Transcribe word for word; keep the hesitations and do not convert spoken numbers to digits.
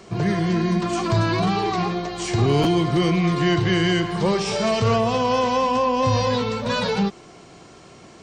Hiç çılgın gibi koşarak